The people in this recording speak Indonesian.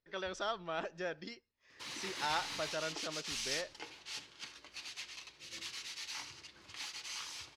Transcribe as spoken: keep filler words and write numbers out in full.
circle yang sama. Jadi si A pacaran sama si B.